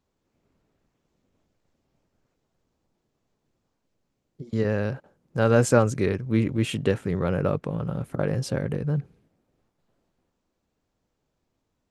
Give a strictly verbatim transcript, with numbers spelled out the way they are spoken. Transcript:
Yeah. No, that sounds good. We we should definitely run it up on uh, Friday and Saturday then.